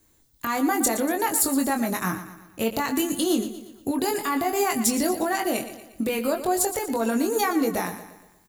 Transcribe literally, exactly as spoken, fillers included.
ᱟᱭᱢᱟ ᱡᱟᱹᱨᱩᱲᱟᱱᱟᱜ ᱥᱩᱵᱤᱫᱷᱟ ᱢᱮᱱᱟᱜᱼᱟ ᱾ ᱮᱴᱟᱜ ᱫᱤᱱ ᱤᱧ ᱩᱰᱟᱹᱱ ᱟᱰᱟ ᱨᱮᱭᱟᱜ ᱡᱤᱨᱟᱹᱣ ᱚᱲᱟᱜ ᱨᱮ ᱵᱮᱜᱚᱨ ᱯᱚᱭᱥᱟᱛᱮ ᱵᱚᱞᱚᱱᱤᱧ ᱧᱟᱢ ᱞᱮᱫᱟ ᱾